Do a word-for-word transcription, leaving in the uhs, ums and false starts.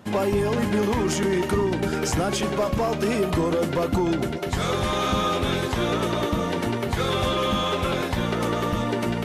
Поел и белужью икру, значит попал ты в город Баку.